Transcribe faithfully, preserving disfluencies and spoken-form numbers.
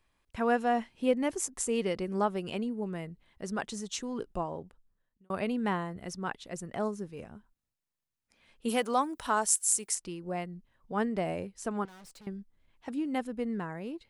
However, he had never succeeded in loving any woman as much as a tulip bulb, nor any man as much as an Elzevir. He had long passed sixty when, one day, someone asked him, "Have you never been married?"